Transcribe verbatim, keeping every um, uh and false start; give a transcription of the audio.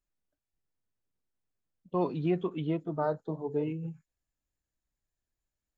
तो ये तो ये तो बात तो हो गई।